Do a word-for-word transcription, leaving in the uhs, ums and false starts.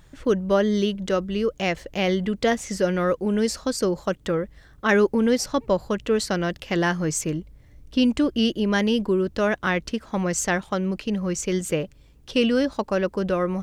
football league W F L দুটা ছিজনৰ ঊনৈছ শ চৌসত্তৰ আৰু ঊনৈছ শ পঁসত্তৰ চনত খেলা হৈছিল, কিন্তু ই ইমানেই গুৰুতৰ আৰ্থিক সমস্যাৰ সন্মুখীন হৈছিল যে খেলুৱৈসকলকো দৰমহা